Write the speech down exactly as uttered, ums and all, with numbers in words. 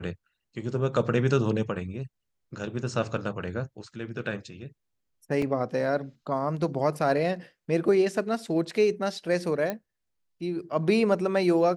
कपड़े, क्योंकि तुम्हें कपड़े भी तो धोने पड़ेंगे, घर भी तो साफ करना पड़ेगा, उसके लिए भी तो टाइम चाहिए। सही बात है यार, काम तो बहुत सारे हैं। मेरे को ये सब ना सोच के इतना स्ट्रेस हो रहा है कि अभी मतलब मैं योगा